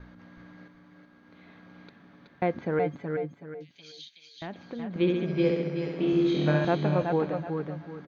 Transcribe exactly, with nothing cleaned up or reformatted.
двести двадцать двадцатого года.